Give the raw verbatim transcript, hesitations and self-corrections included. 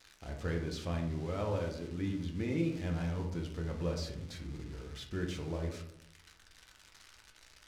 I pray this find you well as it leaves me, and I hope this bring a blessing to your spiritual life.